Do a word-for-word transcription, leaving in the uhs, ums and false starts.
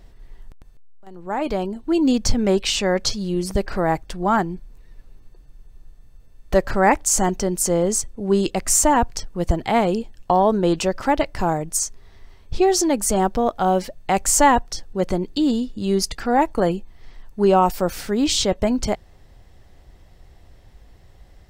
When writing, we need to make sure to use the correct one. The correct sentence is, we accept, with an A, all major credit cards. Here's an example of accept with an E used correctly. We offer free shipping to